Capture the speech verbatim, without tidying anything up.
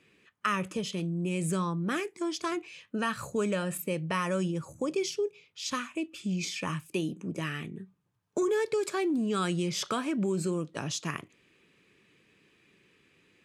ارتش نظاممند داشتن و خلاصه برای خودشون شهر پیشرفته‌ای بودن. اونا دوتا نیایشگاه بزرگ داشتن.